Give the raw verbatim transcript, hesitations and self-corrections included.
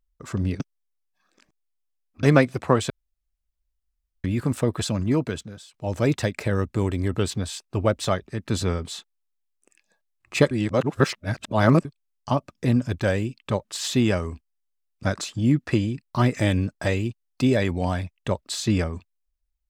from you. They make the process so you can focus on your business while they take care of building your business the website it deserves. Check the up in a day dot co. That's U P I N A D A Y dot C O.